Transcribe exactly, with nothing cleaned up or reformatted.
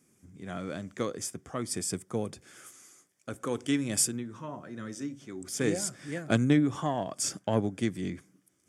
you know, and God, it's the process of God, of God giving us a new heart. You know, Ezekiel says, yeah, yeah. a new heart I will give you,